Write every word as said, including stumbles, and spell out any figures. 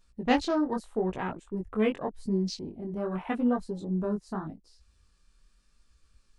The battle was fought out with great obstinacy, and there were heavy losses on both sides.